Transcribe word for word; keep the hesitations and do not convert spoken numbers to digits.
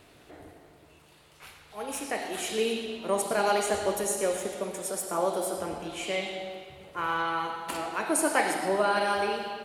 Oni si tak išli, rozprávali sa po ceste o všetkom, čo sa stalo, to sa tam píše. A ako sa tak zhovárali,